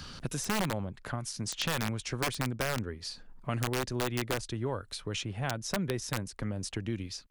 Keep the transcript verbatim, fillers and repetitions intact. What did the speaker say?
At the same moment, Constance Channing was traversing the Boundaries, on her way to Lady Augusta York's, where she had, some days since, commenced her duties.